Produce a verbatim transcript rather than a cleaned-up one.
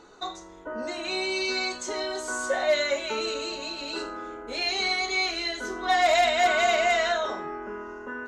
Me to say it is well.